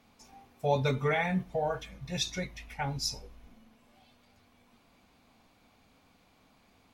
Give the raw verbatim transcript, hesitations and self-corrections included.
For the Grand Port District Council.